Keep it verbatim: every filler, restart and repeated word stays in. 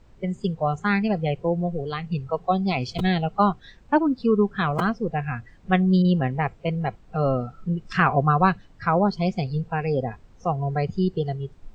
เป็นสิ่งก่อสร้างที่แบบใหญ่โตโมโหลานหินก็ก้อนใหญ่ใช่ไหมแล้วก็ถ้าคุณคิวดูข่าวล่าสุดอะค่ะมันมีเหมือนแบบเป็นแบบเอ่อข่าวออกมาว่าเขาอะใช้แสงอินฟราเรดอะส่องลงไปที่พีระมิด